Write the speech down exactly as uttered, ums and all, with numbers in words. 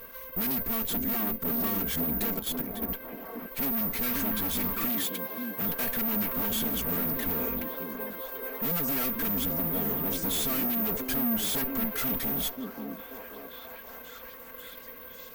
Many parts of Europe were largely devastated. Human casualties increased and economic losses were incurred. One of the outcomes of the war was the signing of two separate treaties